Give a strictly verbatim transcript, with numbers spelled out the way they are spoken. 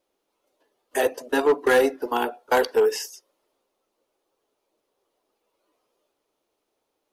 Add Devil Brayed to my party list.